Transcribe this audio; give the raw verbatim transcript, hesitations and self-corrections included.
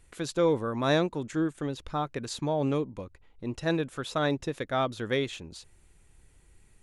Breakfast over, my uncle drew from his pocket a small notebook intended for scientific observations.